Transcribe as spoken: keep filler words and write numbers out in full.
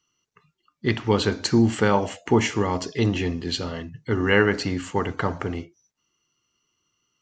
It was a two-valve pushrod engine design, a rarity for the company.